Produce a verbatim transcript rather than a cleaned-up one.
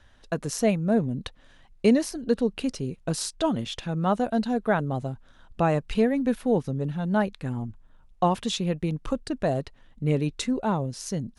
At the same moment, innocent little Kitty astonished her mother and her grandmother by appearing before them in her nightgown, after she had been put to bed nearly two hours since.